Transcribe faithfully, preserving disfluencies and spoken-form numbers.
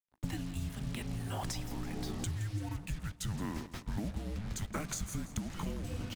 They'll even get naughty for it. Do you want to give it to her? Log on to Axe Effect dot com.